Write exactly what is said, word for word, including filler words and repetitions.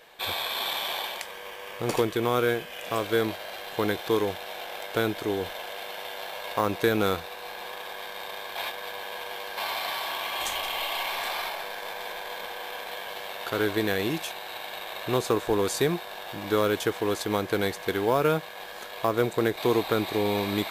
În continuare avem conectorul pentru antenă care vine aici. Nu o să-l folosim, deoarece folosim antena exterioară. Avem conectorul pentru